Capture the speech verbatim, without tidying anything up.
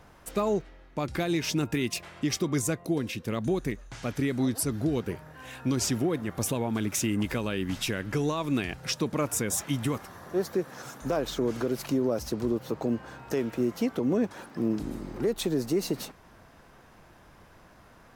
Стал пока лишь на треть, и чтобы закончить работы, потребуются годы. Но сегодня, по словам Алексея Николаевича, главное, что процесс идет. Если дальше вот городские власти будут в таком темпе идти, то мы лет через десять